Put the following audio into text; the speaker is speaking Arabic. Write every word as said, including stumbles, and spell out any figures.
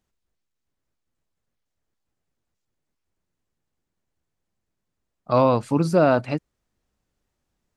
اه، فورزا تحس.